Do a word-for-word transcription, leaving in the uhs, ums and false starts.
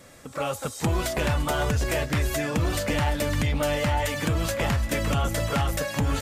Просто пушка, малышка, безделушка, любимая игрушка. Ты просто, просто пушка.